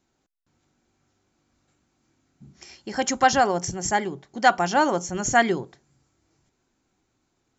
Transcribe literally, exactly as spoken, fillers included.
я хочу пожаловаться на салют куда пожаловаться на салют